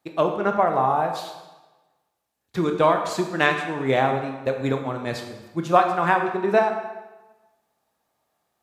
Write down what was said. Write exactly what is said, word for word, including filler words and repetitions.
We open up our lives to a dark supernatural reality that we don't want to mess with. Would you like to know how we can do that?